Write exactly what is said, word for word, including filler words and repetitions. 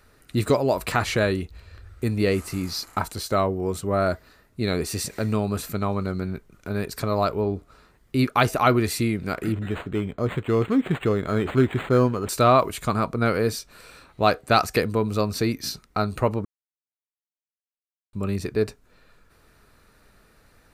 you've got a lot of cachet in the eighties after Star Wars, where you know it's this enormous phenomenon, and and it's kind of like, well, I th- I would assume that even just for being oh, it's a George Lucas joint, and it's Lucasfilm at the start, which you can't help but notice, like that's getting bums on seats, and probably money as it did.